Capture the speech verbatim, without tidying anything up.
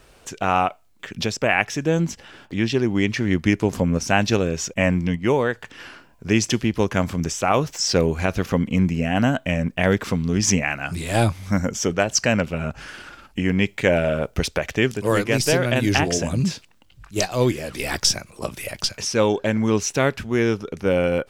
uh, just by accident. Usually we interview people from Los Angeles and New York. These two people come from the South, so Heather from Indiana and Eric from Louisiana. Yeah. So that's kind of a unique uh, perspective that or we get there. Or at least an unusual one. Yeah, oh yeah, the accent. Love the accent. So, and we'll start with the